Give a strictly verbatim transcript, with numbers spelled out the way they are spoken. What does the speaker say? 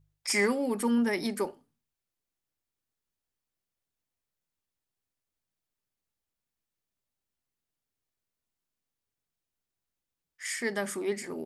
植物中的一种。是的，属于植物。